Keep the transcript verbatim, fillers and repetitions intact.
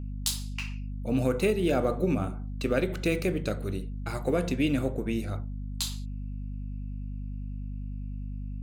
Omu hoteri y'abaguma tibari kuteeka ebitakuri ahakuba tibiineho kubiiha.